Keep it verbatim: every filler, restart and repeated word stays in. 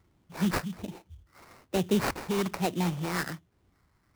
that this kid cut my hair.